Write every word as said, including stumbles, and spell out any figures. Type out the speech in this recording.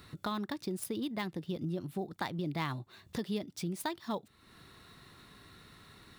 còn các chiến sĩ đang thực hiện nhiệm vụ tại biển đảo, thực hiện chính sách hậu